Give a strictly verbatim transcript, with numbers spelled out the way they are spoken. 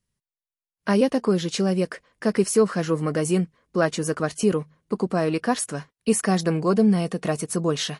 А я такой же человек, как и все, вхожу в магазин, плачу за квартиру, покупаю лекарства, и с каждым годом на это тратится больше.